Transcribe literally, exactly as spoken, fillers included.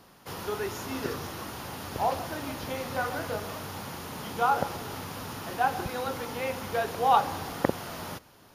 So they see this. All of a sudden you change that rhythm, you got it. And that's in the Olympic Games you guys watch.